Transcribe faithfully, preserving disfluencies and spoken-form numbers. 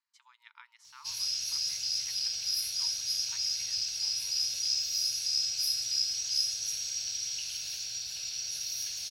Сегодня Аня Салова,